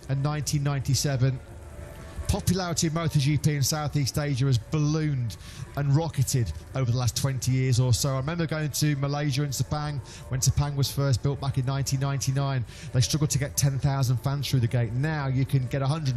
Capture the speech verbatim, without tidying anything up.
and nineteen ninety-seven. Popularity of MotoGP in Southeast Asia has ballooned and rocketed over the last twenty years or so. I remember going to Malaysia and Sepang when Sepang was first built back in nineteen ninety-nine. They struggled to get ten thousand fans through the gate. Now you can get one hundred